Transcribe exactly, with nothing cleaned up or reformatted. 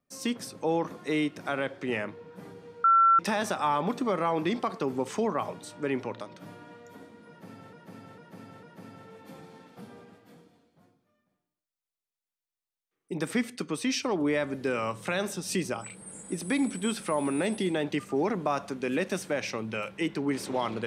six or eight R P M. It has a multiple round impact of four rounds, very important. In the fifth position we have the France Caesar. It's being produced from nineteen ninety-four, but the latest version, the eight wheels one,